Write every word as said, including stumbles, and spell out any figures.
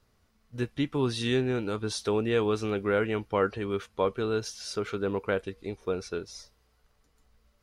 The People's Union of Estonia was an agrarian party with populist, social democratic influences.